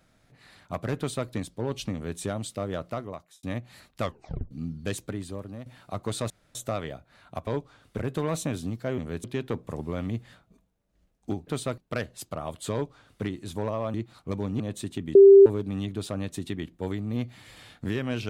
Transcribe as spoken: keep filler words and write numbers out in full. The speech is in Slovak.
A preto sa k tým spoločným veciam stavia tak laxne, tak bezprízorne, ako sa stavia. A preto vlastne vznikajú veci, tieto problémy, to sa pre správcov pri zvolávaní, lebo nikto necíti byť povedný, nikto sa necíti byť povinný. Vieme, že